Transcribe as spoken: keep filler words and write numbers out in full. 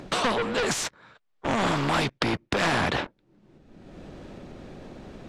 Oh, this oh, might be bad.